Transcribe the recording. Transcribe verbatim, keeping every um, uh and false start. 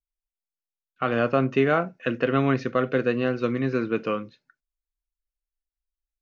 A l'edat antiga, el terme municipal pertanyia als dominis dels bretons.